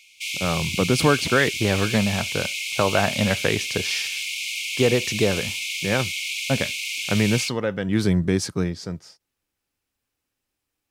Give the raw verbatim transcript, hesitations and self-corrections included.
Um, but this works great. Yeah, we're going to have to tell that interface to sh- get it together. Yeah. Okay. I mean, this is what I've been using basically since